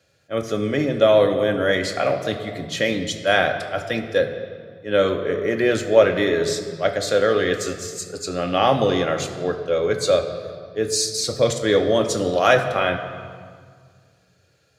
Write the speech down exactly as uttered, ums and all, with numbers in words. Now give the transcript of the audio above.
And with the million dollar win race, I don't think you can change that. I think that, you know, it, it is what it is. Like I said earlier, it's, it's, it's an anomaly in our sport though. It's a, it's supposed to be a once in a lifetime